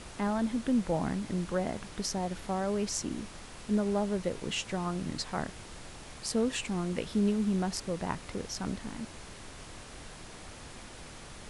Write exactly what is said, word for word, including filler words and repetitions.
Alan had been born and bred beside a faraway sea, and the love of it was strong in his heart, so strong that he knew he must go back to it sometime.